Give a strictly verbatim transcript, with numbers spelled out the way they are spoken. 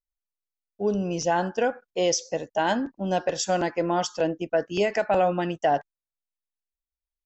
Un misàntrop és, per tant, una persona que mostra antipatia cap a la humanitat.